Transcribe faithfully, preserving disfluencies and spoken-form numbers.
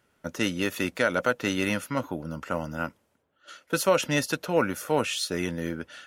klockan tio fick alla partier information om planerna. Försvarsminister Tolgfors säger nu